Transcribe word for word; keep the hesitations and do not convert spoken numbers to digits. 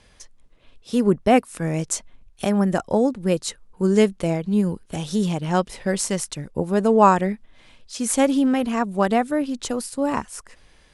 He would beg for it, and when the old witch who lived there knew that he had helped her sister over the water, she said he might have whatever he chose to ask.